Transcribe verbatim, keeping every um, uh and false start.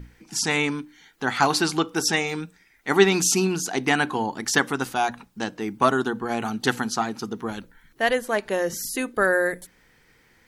the same. Their houses look the same. Everything seems identical except for the fact that they butter their bread on different sides of the bread. That is like a super